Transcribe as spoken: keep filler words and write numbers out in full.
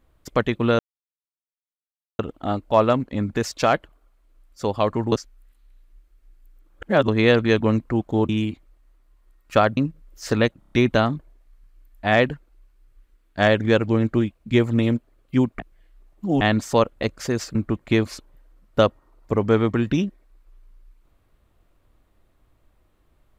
particular uh, column in this chart. So how to do this? Yeah, so here we are going to go to charting, select data, add, add. We are going to give name Q, and for access to give the probability.